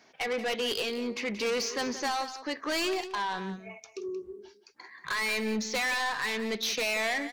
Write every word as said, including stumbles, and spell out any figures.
everybody introduce themselves quickly. Um, I'm Sarah. I'm the chair